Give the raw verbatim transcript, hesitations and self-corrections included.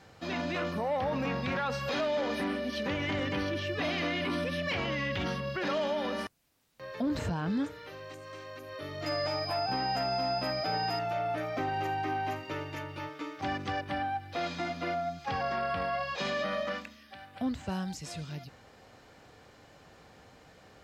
Bitte komm mit mir aus Floß, ich will dich, ich will dich, ich will dich bloß. Und Femme. Und Femme, c'est sur Radio.